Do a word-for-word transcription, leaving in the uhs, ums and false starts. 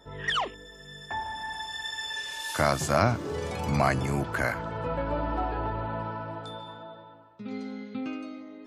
Коза Манюка.